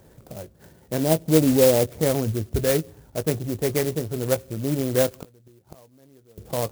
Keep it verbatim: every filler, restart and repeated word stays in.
type. And that's really where our challenge is today. I think if you take anything from the rest of the meeting, that's going to be how many of the talks